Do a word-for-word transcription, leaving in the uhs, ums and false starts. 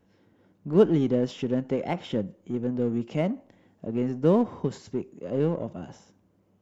Good leaders shouldn't take action, even though we can, against those who speak ill of us.